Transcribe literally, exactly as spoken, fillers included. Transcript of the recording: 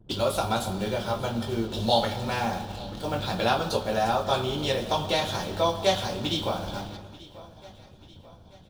แล้วสามัญสำนึกอะครับมันคือผมมองไปข้างหน้าก็มันผ่านไปแล้วมันจบไปแล้วตอนนี้มีอะไรต้องแก้ไขก็แก้ไขไม่ดีกว่าเหรอครับ